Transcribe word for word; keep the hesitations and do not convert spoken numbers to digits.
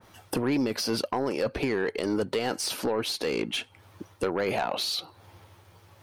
The remixes only appear in the dance floor stage, the Ray House.